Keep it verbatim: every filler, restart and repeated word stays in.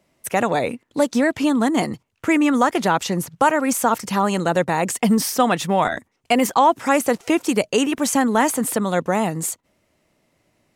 getaway, like European linen, premium luggage options, buttery soft Italian leather bags, and so much more. And is all priced at fifty to eighty percent less than similar brands.